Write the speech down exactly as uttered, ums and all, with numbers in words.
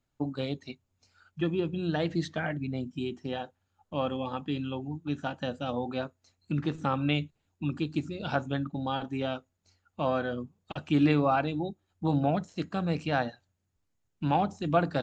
लोग गए थे, जो भी अपनी लाइफ स्टार्ट भी नहीं किए थे यार। और वहाँ पे इन लोगों के साथ ऐसा हो गया, उनके सामने उनके किसी हस्बैंड को मार दिया। और अकेले वो आ रहे, वो वो मौत से कम है क्या यार, मौत से बढ़कर